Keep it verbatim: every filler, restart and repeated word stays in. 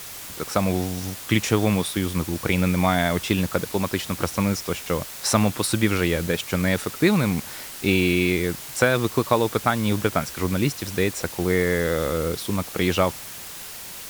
Так само в ключовому союзнику України немає очільника дипломатичного представництва, що само по собі вже є дещо неефективним. І це викликало питання і в британських журналістів, здається, коли Сунак приїжджав